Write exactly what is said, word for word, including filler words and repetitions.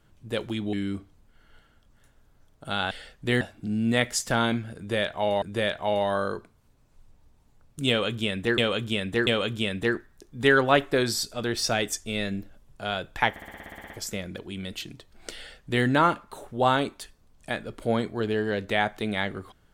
that we will do uh, there next time that are that are you know again they're you know again they're you know again they're they're like those other sites in uh, Pakistan that we mentioned. They're not quite at the point where they're adapting agriculture.